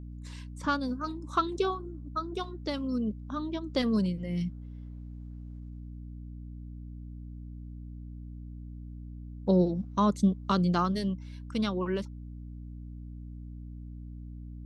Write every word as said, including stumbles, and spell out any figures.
사는 환 환경 환경 때문 환경 때문이네. 어. 아 진 아니 나는 그냥 원래